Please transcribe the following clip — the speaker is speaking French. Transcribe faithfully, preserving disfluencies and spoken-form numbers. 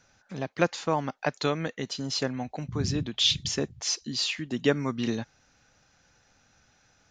La plateforme Atom est initialement composée de chipsets issus des gammes mobiles.